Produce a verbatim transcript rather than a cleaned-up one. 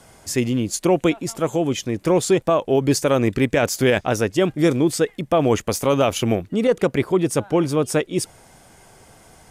соединить стропы и страховочные тросы по обе стороны препятствия, а затем вернуться и помочь пострадавшему. Нередко приходится пользоваться и